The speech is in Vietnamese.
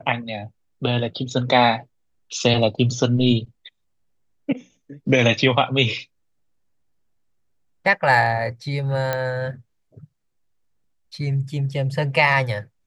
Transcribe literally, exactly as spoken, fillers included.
Anh nè. B là chim sơn ca. C là chim sơn mi. D là chim họa mi. Chắc là chim ờ, chim chim chim sơn ca nhỉ.